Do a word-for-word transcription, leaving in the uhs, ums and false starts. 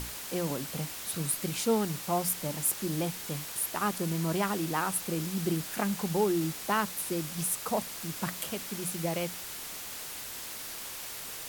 E oltre, su striscioni, poster, spillette, statue, memoriali, lastre, libri, francobolli, tazze, biscotti, pacchetti di sigarette.